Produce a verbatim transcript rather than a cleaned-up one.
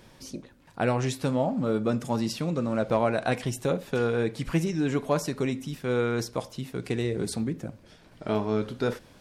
Alors justement, euh, bonne transition, donnons la parole à Christophe, euh, qui préside, je crois, ce collectif euh, sportif. Quel est euh, son but ? Alors euh, tout à fait.